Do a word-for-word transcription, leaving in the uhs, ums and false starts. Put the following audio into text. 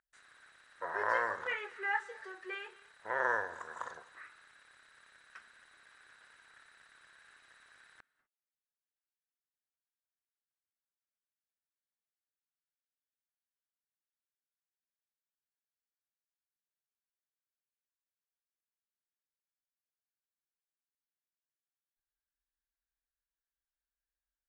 Peux-tu couper les fleurs, s'il te plaît?